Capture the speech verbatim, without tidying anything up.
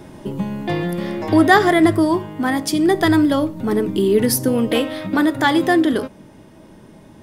ఉదాహరణకు మన చిన్నతనంలో మనం ఏడుస్తూ ఉంటే మన తల్లిదండ్రులు